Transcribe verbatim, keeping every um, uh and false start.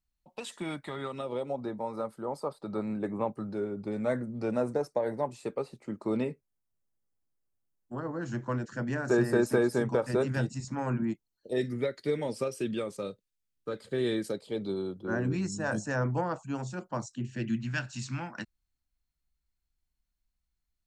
N'empêche que, qu'il y en a vraiment des bons influenceurs. Je te donne l'exemple de, de, Na- de Nasdaq, par exemple. Je sais pas si tu le connais. Ouais, ouais, je le connais très bien. C'est C'est c'est- c'est- c'est c'est une côté personne qui... divertissement, lui. Exactement, ça, c'est bien, ça. Ça crée, ça crée de, Ben, de, lui, c'est un, du- c'est un bon influenceur parce qu'il fait du divertissement